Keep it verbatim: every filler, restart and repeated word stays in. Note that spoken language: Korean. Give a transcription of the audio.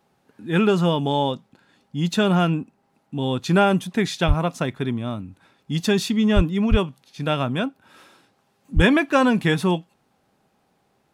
예를 들어서 뭐 이천 한 뭐 지난 주택시장 하락 사이클이면 이천십이 년 이 무렵 지나가면 매매가는 계속